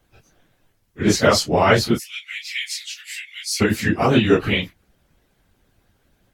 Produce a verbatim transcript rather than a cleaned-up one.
We discuss why Switzerland maintains conscription when so few other European